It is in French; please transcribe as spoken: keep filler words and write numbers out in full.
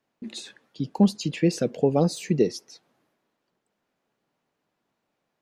qui constituait sa province sud-est.